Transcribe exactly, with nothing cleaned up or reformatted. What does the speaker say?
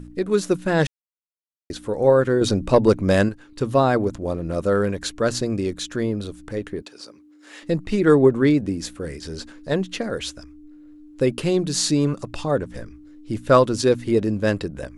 It was the fashion for orators and public men to vie with one another in expressing the extremes of patriotism, and Peter would read these phrases and cherish them. They came to seem a part of him. He felt as if he had invented them,